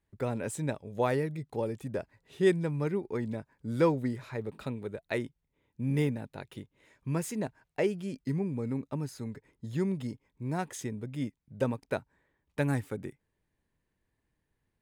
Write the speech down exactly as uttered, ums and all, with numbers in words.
ꯗꯨꯀꯥꯟ ꯑꯁꯤꯅ ꯋꯥꯏꯌꯔꯒꯤ ꯀ꯭ꯋꯥꯂꯤꯇꯤꯗ ꯍꯦꯟꯅ ꯃꯔꯨ ꯑꯣꯏꯅ ꯂꯧꯋꯤ ꯍꯥꯏꯕ ꯈꯪꯕꯗ ꯑꯩ ꯅꯦ-ꯅꯥ ꯇꯥꯈꯤ ꯫ ꯃꯁꯤꯅ ꯑꯩꯒꯤ ꯏꯃꯨꯡ-ꯃꯅꯨꯡ ꯑꯃꯁꯨꯡ ꯌꯨꯝꯒꯤ ꯉꯥꯛ-ꯁꯦꯟꯕꯒꯤꯗꯃꯛꯇ ꯇꯉꯥꯏꯐꯗꯦ ꯫